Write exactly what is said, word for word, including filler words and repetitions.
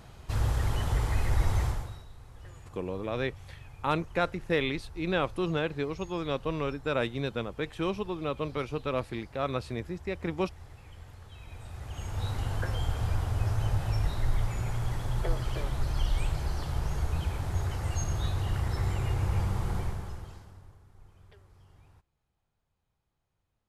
Εύκολο, δηλαδή αν κάτι θέλεις είναι αυτός να έρθει όσο το δυνατόν νωρίτερα γίνεται να παίξει, όσο το δυνατόν περισσότερα φιλικά, να συνηθίσει τι ακριβώς